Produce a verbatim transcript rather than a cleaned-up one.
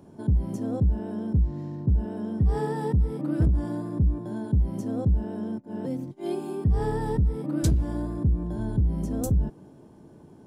little girl, girl. I grew up a little girl, girl with dreams. I grew up a little girl.